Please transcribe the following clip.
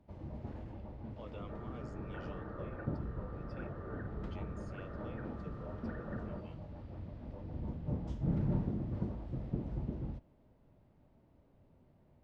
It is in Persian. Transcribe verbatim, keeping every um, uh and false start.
آدم‌ها از نژادهای متفاوتی، جنسیت‌های متفاوتی به دنیا میان.